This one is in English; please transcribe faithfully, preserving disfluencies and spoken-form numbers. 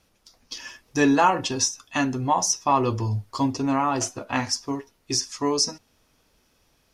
The largest and most valuable containerized export is frozen